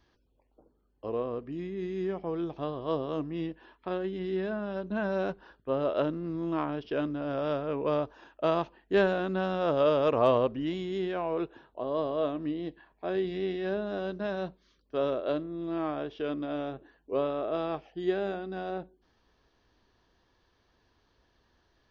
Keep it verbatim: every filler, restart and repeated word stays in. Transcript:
ربيع العام حيانا فأنعشنا وأحيانا، ربيع العام حيانا فأنعشنا وأحيانا.